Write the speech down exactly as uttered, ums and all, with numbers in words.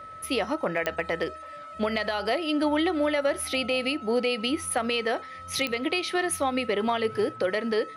விமர்சையாக கொண்டாடப்பட்டது. முன்னதாக இங்கு உள்ள மூலவர் ஸ்ரீதேவி பூதேவி சமேத ஸ்ரீ வெங்கடேஸ்வர சுவாமி பெருமாளுக்கு தொடர்ந்து